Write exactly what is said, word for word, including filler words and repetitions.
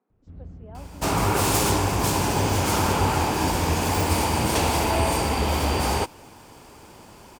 Especials.